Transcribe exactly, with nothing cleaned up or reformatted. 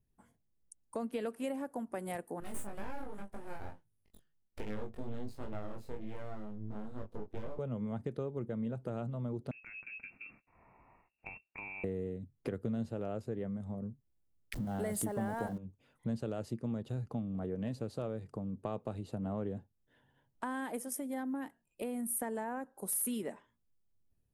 ¿Con quién lo quieres acompañar? ¿Con una ensalada o una tajada? Creo que una ensalada sería más apropiado. Bueno, más que todo porque a mí las tajadas no me gustan. Eh, creo que una ensalada sería mejor. La Nada, así como ensalada. con una ensalada así como hecha con mayonesa, ¿sabes? Con papas y zanahoria. Ah, eso se llama ensalada cocida.